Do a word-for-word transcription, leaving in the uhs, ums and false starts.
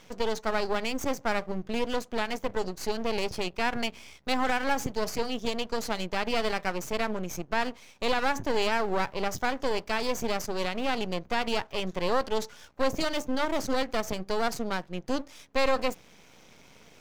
de los cabaiguanenses para cumplir los planes de producción de leche y carne, mejorar la situación higiénico-sanitaria de la cabecera municipal, el abasto de agua, el asfalto de calles y la soberanía alimentaria, entre otros, cuestiones no resueltas en toda su magnitud, pero que